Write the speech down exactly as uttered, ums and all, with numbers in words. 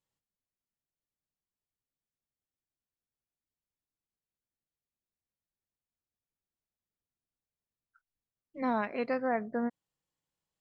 না, এটা তো একদমই